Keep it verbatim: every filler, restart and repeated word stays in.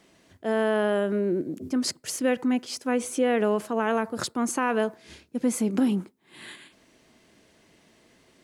Uh, temos que perceber como é que isto vai ser, ou falar lá com a responsável. Eu pensei, bem,